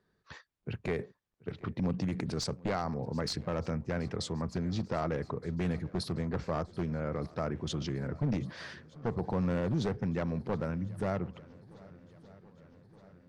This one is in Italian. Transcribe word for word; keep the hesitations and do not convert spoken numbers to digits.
perché per tutti i motivi che già sappiamo, ormai si parla tanti anni di trasformazione digitale, ecco, è bene che questo venga fatto in realtà di questo genere. Quindi proprio con Giuseppe andiamo un po' ad analizzare